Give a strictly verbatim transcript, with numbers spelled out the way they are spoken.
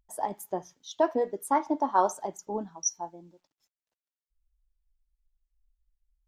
Das als das Stöckel bezeichnete Haus als Wohnhaus verwendet.